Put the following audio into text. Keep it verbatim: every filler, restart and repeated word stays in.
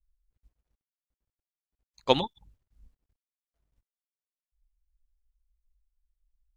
¿Cómo?